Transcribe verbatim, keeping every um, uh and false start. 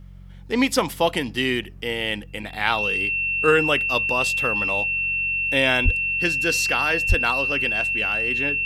They meet some fucking dude in an alley or in like a bus terminal, and his disguise to not look like an F B I agent